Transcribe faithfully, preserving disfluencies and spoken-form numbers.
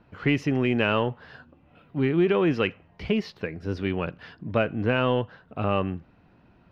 Increasingly now, we, we'd always like taste things as we went, but now um,